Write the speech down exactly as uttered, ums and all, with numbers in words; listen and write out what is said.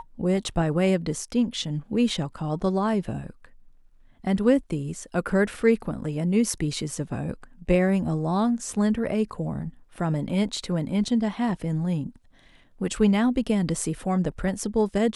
which by way of distinction we shall call the live oak. And with these occurred frequently a new species of oak, bearing a long, slender acorn, from an inch to an inch and a half in length, which we now began to see form the principal vegetable